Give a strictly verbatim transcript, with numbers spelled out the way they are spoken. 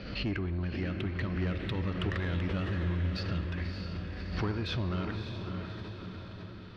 Giro inmediato y cambiar toda tu realidad en un instante. Puede sonar